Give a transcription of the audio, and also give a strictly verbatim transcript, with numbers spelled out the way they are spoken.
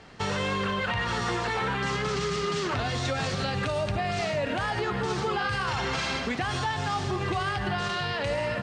Això és la COPE, Ràdio Popular, vuitanta-nou punt quatre.